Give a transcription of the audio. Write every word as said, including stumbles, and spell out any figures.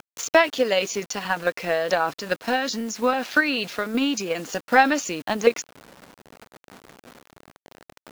speculated to have occurred after the Persians were freed from Median supremacy, and